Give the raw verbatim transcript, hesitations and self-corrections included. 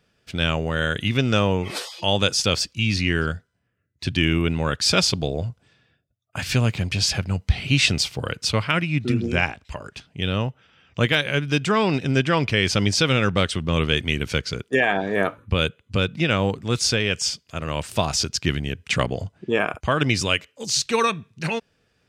now where even though all that stuff's easier to do and more accessible, I feel like I just have no patience for it. So how do you do mm-hmm. that part? You know, like I, I the drone in the drone case, I mean, seven hundred bucks would motivate me to fix it. Yeah. Yeah. But, but you know, let's say it's, I don't know, a faucet's giving you trouble. Yeah. Part of me's like, let's just go to Home